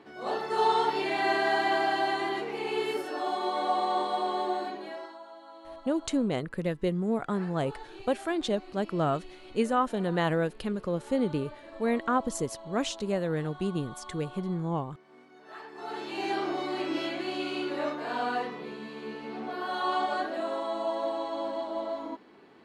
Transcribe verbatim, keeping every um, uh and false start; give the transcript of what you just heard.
No two men could have been more unlike, but friendship, like love, is often a matter of chemical affinity, wherein opposites rush together in obedience to a hidden law.